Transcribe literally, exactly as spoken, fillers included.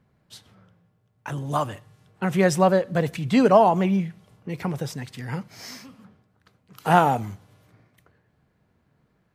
I love it. I don't know if you guys love it, but if you do at all, maybe you may come with us next year, huh? Um,